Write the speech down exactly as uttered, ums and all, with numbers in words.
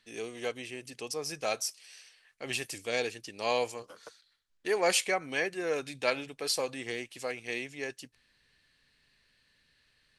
Eu já vi gente de todas as idades. Já vi gente velha, gente nova. Eu acho que a média de idade do pessoal de rave que vai em rave é tipo